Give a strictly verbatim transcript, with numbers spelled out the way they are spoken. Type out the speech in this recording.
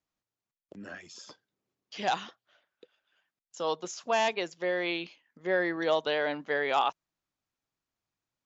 Nice. Yeah. So the swag is very, very real there and very awesome.